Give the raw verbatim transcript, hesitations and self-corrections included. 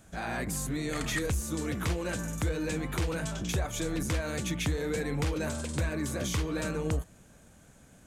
عکس میان که سوری کنن فله میکنن کفشه میزنن که که بریم هولن نریزن شولن